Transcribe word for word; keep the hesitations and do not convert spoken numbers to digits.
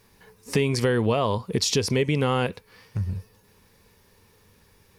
things very well. It's just maybe not, mm-hmm.